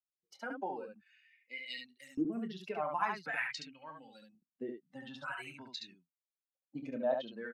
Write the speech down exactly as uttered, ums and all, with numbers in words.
temple, and and, and we want to just get our lives back to normal, and they, they're just not able to. You can imagine they're